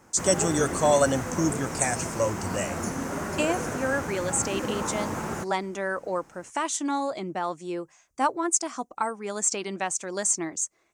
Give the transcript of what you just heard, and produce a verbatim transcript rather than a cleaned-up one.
Schedule your call and improve your cash flow today. If you're a real estate agent, lender, or professional in Bellevue that wants to help our real estate investor listeners,